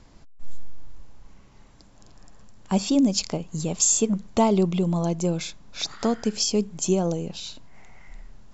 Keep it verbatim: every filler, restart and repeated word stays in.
афиночка я всегда люблю молодежь что ты все делаешь